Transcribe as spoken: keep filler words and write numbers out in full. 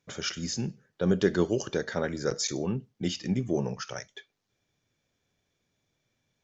verschließen, damit der Geruch der Kanalisation nicht in die Wohnung steigt.